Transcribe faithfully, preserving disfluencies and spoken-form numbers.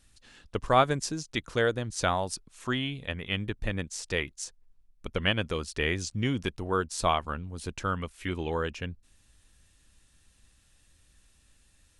The provinces declare themselves free and independent states, but the men of those days knew that the word sovereign was a term of feudal origin.